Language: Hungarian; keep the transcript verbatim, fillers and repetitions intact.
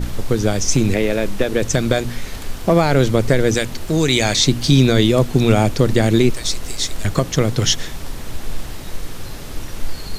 Hozzá színhelye lett Debrecenben a városba tervezett óriási kínai akkumulátorgyár létesítésével kapcsolatos